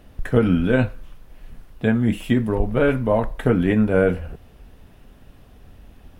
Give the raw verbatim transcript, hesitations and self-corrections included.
Kølle. Det er mye blåbær bak køllin der.